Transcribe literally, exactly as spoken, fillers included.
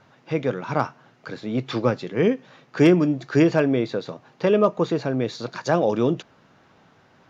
해결을 하라. 그래서 이 두 가지를 그의, 문, 그의 삶에 있어서 텔레마코스의 삶에 있어서 가장 어려운